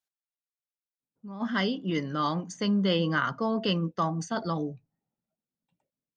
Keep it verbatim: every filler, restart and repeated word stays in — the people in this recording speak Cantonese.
我喺元朗聖地牙哥徑盪失路